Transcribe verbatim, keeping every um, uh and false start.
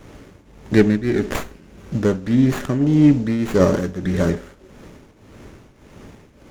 Okay, maybe it's the bees. How many bees are at the beehive?